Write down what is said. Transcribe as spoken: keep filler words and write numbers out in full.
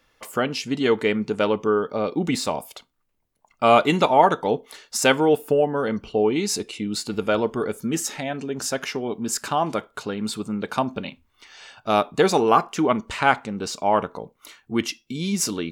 French video game developer uh, Ubisoft. Uh, in the article, several former employees accused the developer of mishandling sexual misconduct claims within the company. Uh, there's a lot to unpack in this article, which easily